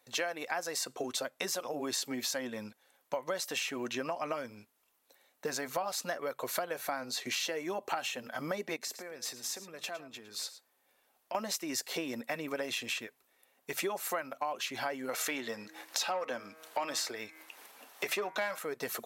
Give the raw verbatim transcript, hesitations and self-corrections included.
The journey as a supporter isn't always smooth sailing, but rest assured you're not alone. There's a vast network of fellow fans who share your passion and may be experiencing similar challenges. Honesty is key in any relationship. If your friend asks you how you are feeling, tell them honestly. If you're going through a difficult